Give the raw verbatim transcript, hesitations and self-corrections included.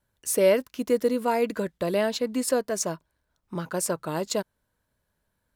सेर्त कितें तरी वायट घडटलें अशें दिसत आसा म्हाका सकाळच्यान.